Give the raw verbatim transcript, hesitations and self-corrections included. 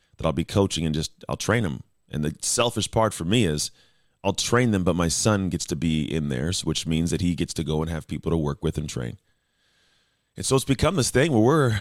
that I'll be coaching and just I'll train them. And the selfish part for me is I'll train them, but my son gets to be in theirs, which means that he gets to go and have people to work with and train. And so it's become this thing where we're